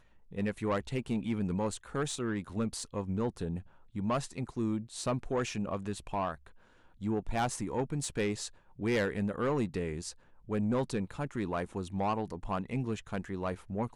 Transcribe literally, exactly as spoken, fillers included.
And if you are taking even the most cursory glimpse of Milton, you must include some portion of this park. You will pass the open space where, in the early days, when Milton country life was modeled upon English country life more